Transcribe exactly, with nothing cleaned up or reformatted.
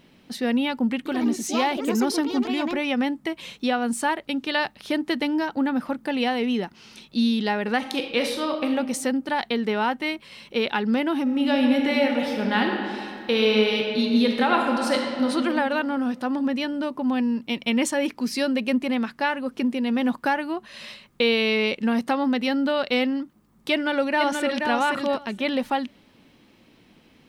la ciudadanía, cumplir con las necesidades que no se han cumplido previamente y avanzar en que la gente tenga una mejor calidad de vida. Y la verdad es que eso es lo que centra el debate, eh, al menos en mi gabinete regional. Eh, y, y el trabajo. Entonces, nosotros la verdad no nos estamos metiendo como en, en, en esa discusión de quién tiene más cargos, quién tiene menos cargos. Eh, nos estamos metiendo en quién no ha logrado, hacer, ha logrado el trabajo, hacer el trabajo, a quién le falta.